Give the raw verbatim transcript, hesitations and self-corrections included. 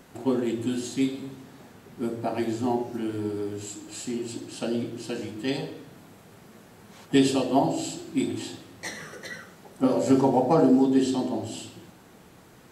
Les deux signes, euh, par exemple, euh, Sagittaire, descendance X. Alors, je ne comprends pas le mot descendance.